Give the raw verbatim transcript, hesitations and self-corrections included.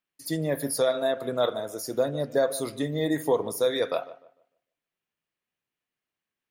неофициальное пленарное заседание для обсуждения реформы Совета.